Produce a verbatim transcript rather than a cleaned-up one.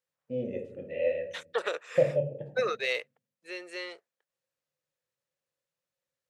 いいですね。なので、全然